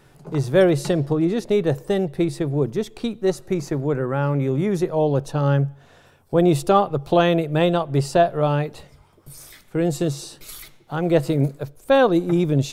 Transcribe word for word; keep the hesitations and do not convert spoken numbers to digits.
is very simple. You just need a thin piece of wood. Just keep this piece of wood around. You'll use it all the time. When you start the plane, it may not be set right. For instance, I'm getting a fairly even